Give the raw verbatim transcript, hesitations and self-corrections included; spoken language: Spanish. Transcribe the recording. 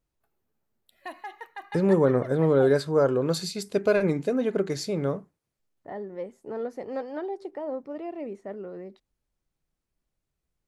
Es muy bueno, es muy bueno, deberías jugarlo. No sé si esté para Nintendo, yo creo que sí, ¿no? Tal vez, no lo sé, no, no lo he checado, podría revisarlo, de hecho.